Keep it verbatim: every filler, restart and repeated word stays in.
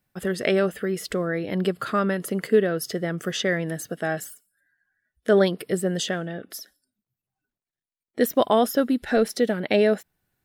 author's A O three story and give comments and kudos to them for sharing this with us. The link is in the show notes. This will also be posted on A O